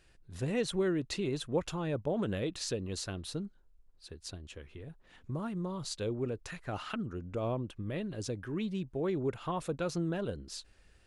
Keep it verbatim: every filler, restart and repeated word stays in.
"There's where it is what I abominate, Señor Samson," said Sancho here. "My master will attack a hundred armed men as a greedy boy would half a dozen melons."